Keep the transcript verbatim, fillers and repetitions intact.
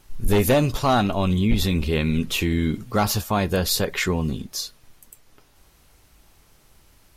They then plan on using him to gratify their sexual needs.